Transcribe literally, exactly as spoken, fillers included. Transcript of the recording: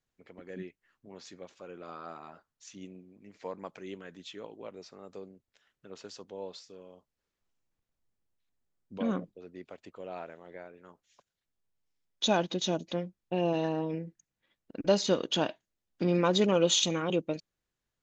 che magari uno si va a fare la... si informa prima e dici, oh guarda, sono andato nello stesso posto, boh, Ah, qualcosa di particolare magari, no? certo, certo. Eh, adesso, cioè, mi immagino lo scenario, penso